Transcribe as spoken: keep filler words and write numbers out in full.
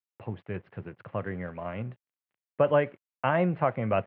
post-its because it's cluttering your mind. But like I'm talking about